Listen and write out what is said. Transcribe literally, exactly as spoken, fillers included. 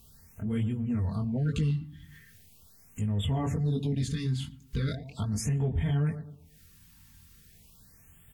where you, you know, I'm working, you know, it's hard for me to do these things. That I'm a single parent.